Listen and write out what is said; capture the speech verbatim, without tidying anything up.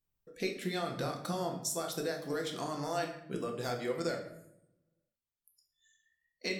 Patreon.com slash The Declaration Online. We'd love to have you over there. In